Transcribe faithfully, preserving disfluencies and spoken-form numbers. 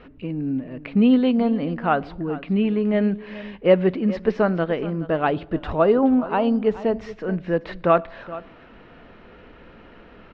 in Knielingen, in Karlsruhe-Knielingen. Er wird insbesondere im Bereich Betreuung eingesetzt und wird dort